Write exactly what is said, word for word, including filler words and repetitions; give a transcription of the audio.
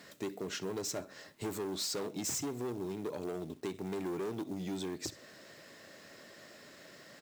Ele continuou nessa revolução e se evoluindo ao longo do tempo, melhorando o user experience.